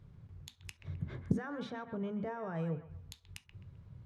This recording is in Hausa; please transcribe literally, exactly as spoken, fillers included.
Za mu sha kunun dawa yau.